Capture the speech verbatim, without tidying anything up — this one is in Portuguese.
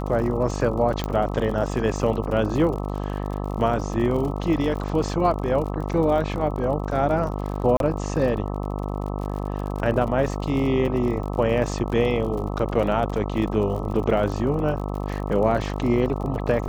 aí o Ancelotti para treinar a seleção do Brasil, mas eu queria que fosse o Abel, porque eu acho o Abel um cara fora de série. Ainda mais que ele conhece bem o campeonato aqui do, do Brasil, né? Eu acho que ele, como técnico